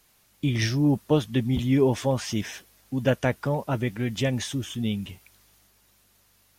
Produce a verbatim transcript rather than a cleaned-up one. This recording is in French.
Il joue au poste de milieu offensif ou d'attaquant avec le Jiangsu Suning.